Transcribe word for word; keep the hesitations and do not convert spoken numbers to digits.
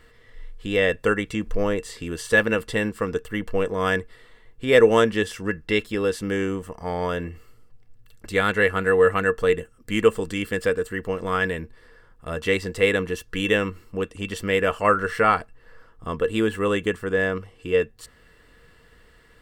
He had thirty-two points. He was seven of ten from the three-point line. He had one just ridiculous move on DeAndre Hunter, where Hunter played beautiful defense at the three-point line, and uh, Jason Tatum just beat him with. He just made a harder shot, um, but he was really good for them. He had